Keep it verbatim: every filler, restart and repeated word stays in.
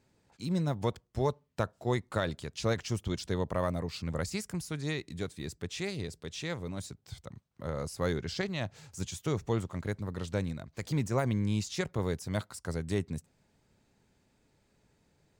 Именно вот по такой кальке. Человек чувствует, что его права нарушены в российском суде, идет в ЕСПЧ, ЕСПЧ выносит там, э, свое решение, зачастую в пользу конкретного гражданина. Такими делами не исчерпывается, мягко сказать, деятельность.